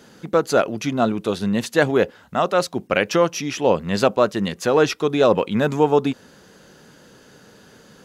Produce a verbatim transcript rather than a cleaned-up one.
Prípad sa účinná ľútosť nevzťahuje. Na otázku prečo, či išlo nezaplatenie celej škody alebo iné dôvody,